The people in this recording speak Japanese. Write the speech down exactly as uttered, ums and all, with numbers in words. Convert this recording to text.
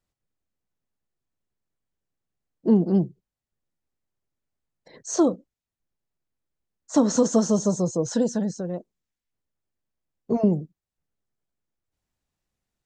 うんうん。そう。そうそうそうそうそうそう。それそれそれ。うん。